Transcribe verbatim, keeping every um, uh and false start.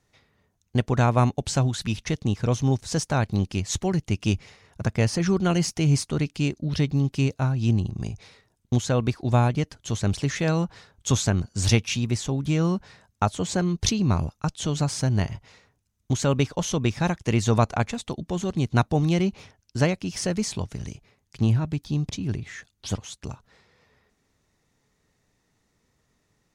Nepodávám obsahu svých četných rozmluv se státníky, s politiky a také se žurnalisty, historiky, úředníky a jinými. Musel bych uvádět, co jsem slyšel, co jsem z řečí vysoudil a co jsem přijímal a co zase ne. Musel bych osoby charakterizovat a často upozornit na poměry, za jakých se vyslovili. Kniha by tím příliš vzrostla.